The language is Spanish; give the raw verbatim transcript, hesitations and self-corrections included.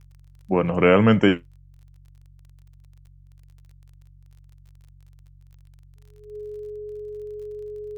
Bueno, realmente